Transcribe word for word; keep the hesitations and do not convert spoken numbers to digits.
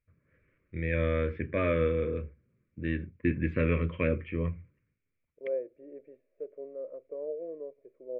Mais euh, c'est pas euh, des, des, des saveurs incroyables, tu vois. Ouais, et puis, et puis ça tourne un, un peu en rond, non? C'est souvent